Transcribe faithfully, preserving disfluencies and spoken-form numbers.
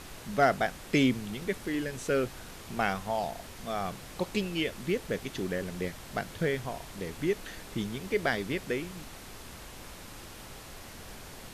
và bạn tìm những cái freelancer mà họ uh, có kinh nghiệm viết về cái chủ đề làm đẹp, bạn thuê họ để viết, thì những cái bài viết đấy